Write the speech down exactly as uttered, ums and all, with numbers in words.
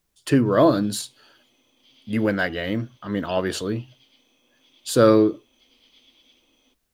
two runs, you win that game. I mean, obviously. So